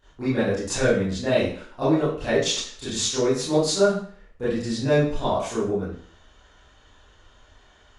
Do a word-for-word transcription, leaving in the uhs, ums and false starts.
We men are determined, nay, are we not pledged to destroy this monster? But it is no part for a woman.